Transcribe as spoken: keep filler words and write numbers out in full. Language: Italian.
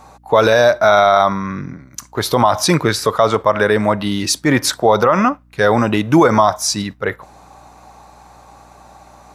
qual è um, questo mazzo. In questo caso parleremo di Spirit Squadron, che è uno dei due mazzi pre